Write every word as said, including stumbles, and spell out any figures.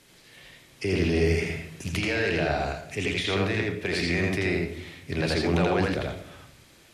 El, eh, el día de la elección del presidente en la segunda vuelta,